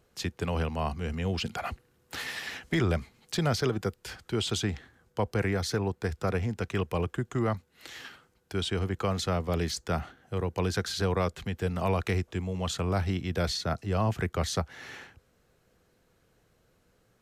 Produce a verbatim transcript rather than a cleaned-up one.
sitten ohjelmaa myöhemmin uusintana. Ville, sinä selvität työssäsi paperi- ja sellutehtaiden hintakilpailukykyä. Työsi on hyvin kansainvälistä. Euroopan lisäksi seuraat, miten ala kehittyy muun muassa Lähi-idässä ja Afrikassa.